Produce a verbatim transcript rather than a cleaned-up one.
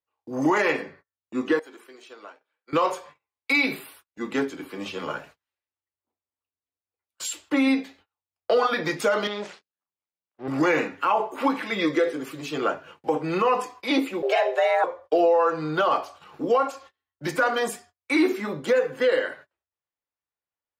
when you get to the finishing line, not if you get to the finishing line. Speed only determines when, how quickly you get to the finishing line, but not if you get there or not. What determines if you get there